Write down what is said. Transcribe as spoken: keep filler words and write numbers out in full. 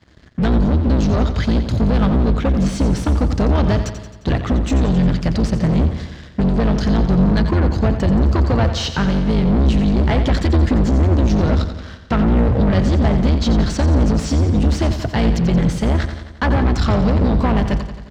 d'un groupe de joueurs prêts à trouver un nouveau club d'ici au cinq octobre, date de la clôture du mercato cette année. Le nouvel entraîneur de Monaco, le croate Niko Kovac, arrivé mi-juillet, a écarté donc une dizaine de joueurs. Parmi eux, on l'a dit, Baldé, Jemerson, mais aussi Youssef Haït Benasser, Adama Traoré ou encore l'attaquant